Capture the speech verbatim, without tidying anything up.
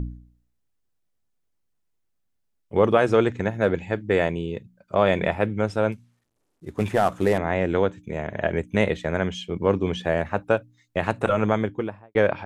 وبرضه عايز اقول لك ان احنا بنحب يعني، اه يعني احب مثلا يكون في عقليه معايا، اللي هو تت... يعني يعني نتناقش. يعني انا مش برضه مش ه- يعني حتى، يعني حتى لو انا بعمل كل حاجه